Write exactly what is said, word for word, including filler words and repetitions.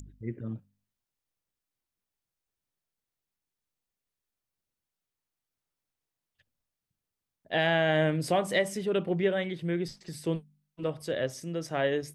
Metern. Ähm, sonst esse ich oder probiere eigentlich möglichst gesund auch zu essen. Das heißt,